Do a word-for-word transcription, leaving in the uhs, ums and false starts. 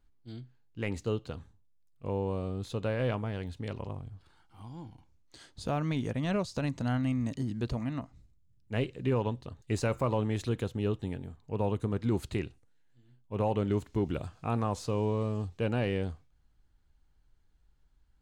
mm. längst ute. Och, så det är armering som gäller där. Ja. Ah. Så armeringen rostar inte när den är inne i betongen då? Nej, det gör det inte. I så fall har de misslyckats med gjutningen ju. Och då har det kommit luft till. Mm. Och då har du en luftbubbla. Annars så, den är